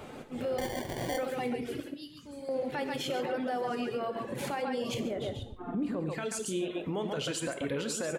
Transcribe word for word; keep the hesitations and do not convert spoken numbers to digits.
było fajne filmiku, fajnie się oglądało i było fajnie i śmiesznie. Michał Michalski, montażysta i reżyser,